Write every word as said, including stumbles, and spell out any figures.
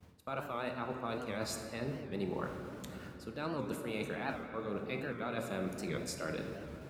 Spotify, Apple Podcasts, and many more. So download the free Anchor app or go to anchor dot f m to get started.